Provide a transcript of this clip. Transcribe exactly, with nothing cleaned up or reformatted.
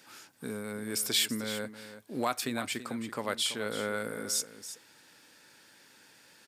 Jesteśmy, łatwiej nam się komunikować z